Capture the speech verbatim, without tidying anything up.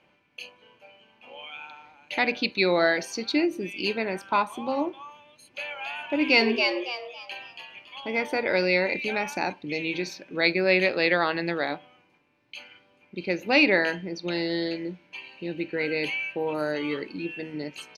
Try to keep your stitches as even as possible. But again, like I said earlier, if you mess up, then you just regulate it later on in the row. Because later is when you'll be graded for your evenness